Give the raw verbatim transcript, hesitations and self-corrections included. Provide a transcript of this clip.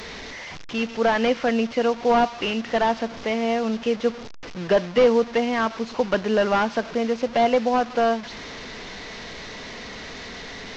कि पुराने फर्नीचरों को आप पेंट करा सकते हैं, उनके जो गद्दे होते हैं आप उसको बदलवा सकते हैं। जैसे पहले बहुत